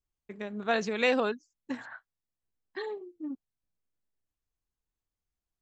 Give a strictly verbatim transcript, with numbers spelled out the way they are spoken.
Me pareció lejos.